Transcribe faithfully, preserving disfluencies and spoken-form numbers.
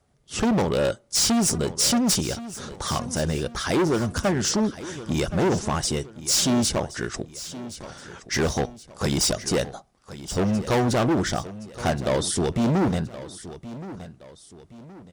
崔某的妻子的亲戚啊，躺在那个台子上看书，也没有发现蹊跷之处。之后可以想见呢，从高架路上看到锁闭路面。